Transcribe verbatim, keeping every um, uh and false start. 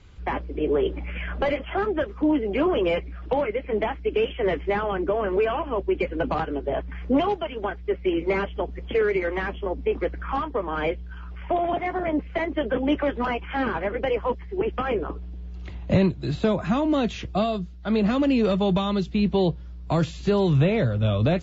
that to be leaked. But in terms of who's doing it, boy, this investigation that's now ongoing, we all hope we get to the bottom of this. Nobody wants to see national security or national secrets compromised for whatever incentive the leakers might have. Everybody hopes we find them. And so how much of, I mean, how many of Obama's people are still there, though? That's